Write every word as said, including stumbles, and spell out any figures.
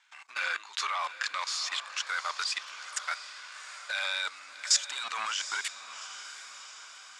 uh, cultural que não se circunscreve à bacia do Mediterrâneo, uh, que se estende a uma geografia